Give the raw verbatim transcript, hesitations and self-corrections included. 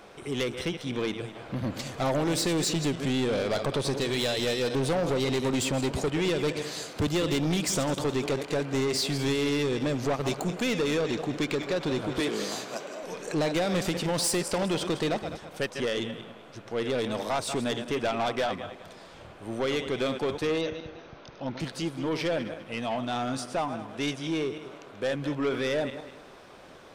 électrique hybride. Alors on le sait aussi depuis, euh, bah, quand on s'était vu il y, a, il y a deux ans, on voyait l'évolution des produits avec, on peut dire, des mix hein, entre des quatre-quatre, des S U V, même voire des coupés d'ailleurs, des coupés quatre-quatre ou des coupés... La gamme effectivement s'étend de ce côté-là. En fait, il y a, une, je pourrais dire, une rationalité dans la gamme. Vous voyez que d'un côté, on cultive nos gènes et on a un stand dédié B M W M